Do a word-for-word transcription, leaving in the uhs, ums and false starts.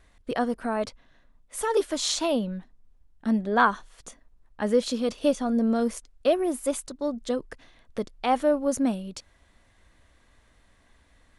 The other cried, "Sally, for shame!" and laughed as if she had hit on the most irresistible joke that ever was made.